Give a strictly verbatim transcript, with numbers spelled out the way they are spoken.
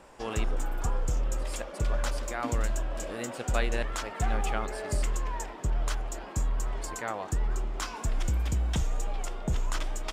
poorly, but intercepted by Hasegawa, and an interplay there, taking no chances. Hasegawa.